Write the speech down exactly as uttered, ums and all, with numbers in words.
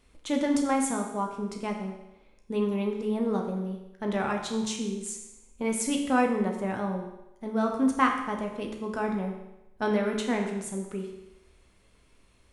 Picture them to myself walking together, lingeringly and lovingly, under arching trees, in a sweet garden of their own, and welcomed back by their faithful gardener on their return from some brief